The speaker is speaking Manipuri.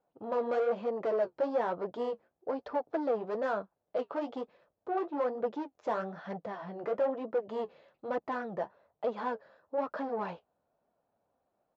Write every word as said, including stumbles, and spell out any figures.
ꯃꯃꯜ ꯍꯦꯟꯒꯠꯂꯛꯄ ꯌꯥꯕꯒꯤ ꯑꯣꯏꯊꯣꯛꯄ ꯂꯩꯕꯅ ꯑꯩꯈꯣꯏꯒꯤ ꯄꯣꯠ ꯌꯣꯟꯕꯒꯤ ꯆꯥꯡ ꯍꯟꯊꯍꯟꯒꯗꯧꯔꯤꯕꯒꯤ ꯃꯇꯥꯡꯗ ꯑꯩꯍꯥꯛ ꯋꯥꯈꯜ ꯋꯥꯏ꯫